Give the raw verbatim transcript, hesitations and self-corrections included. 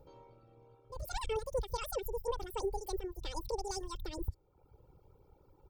Le riserve alle tecniche azionali si distingue per la sua intelligenza musicale, scrive di lei New York Times.